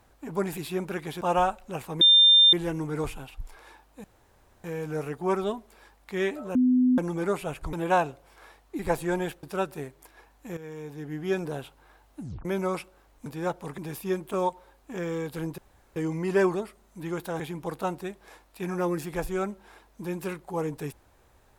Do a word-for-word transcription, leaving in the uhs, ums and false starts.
bonificiempre que se para las familias numerosas. Eh, les recuerdo que las familias numerosas, como en general, indicaciones que trate eh, de viviendas menos cantidad por de ciento treinta y un mil euros, digo esta que es importante, tiene una bonificación de entre el cuarenta y